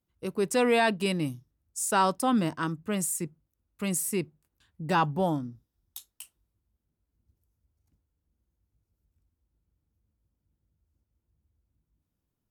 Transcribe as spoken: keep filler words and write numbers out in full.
Equatorial Guinea, Sao Tome and Principe, Principe, Gabon.